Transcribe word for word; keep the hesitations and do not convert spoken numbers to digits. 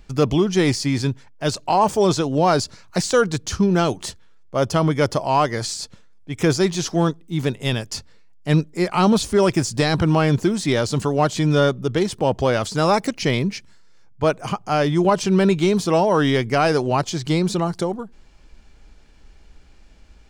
The Blue Jays season, as awful as it was, I started to tune out by the time we got to August because they just weren't even in it. And it, I almost feel like it's dampened my enthusiasm for watching the, the baseball playoffs. Now, that could change, but uh, you watching many games at all? Or are you a guy that watches games in October?